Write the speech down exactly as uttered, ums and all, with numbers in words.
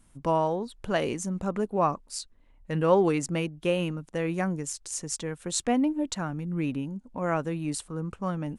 balls, plays, and public walks, and always made game of their youngest sister for spending her time in reading or other useful employment.